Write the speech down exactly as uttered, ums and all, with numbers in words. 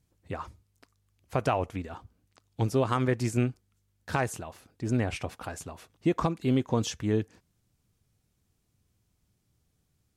ja, verdaut wieder. Und so haben wir diesen Kreislauf, diesen Nährstoffkreislauf. Hier kommt Emiko ins Spiel.